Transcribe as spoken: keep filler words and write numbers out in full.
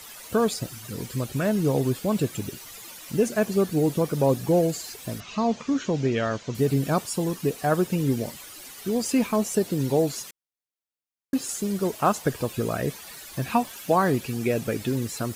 person, the ultimate man you always wanted to be. In this episode we'll talk about goals and how crucial they are for getting absolutely everything you want. You will see how setting goals every single aspect of your life and how far you can get by doing something